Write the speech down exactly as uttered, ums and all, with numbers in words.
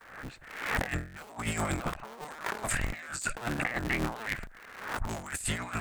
and who you in the whole of his unending life, who with you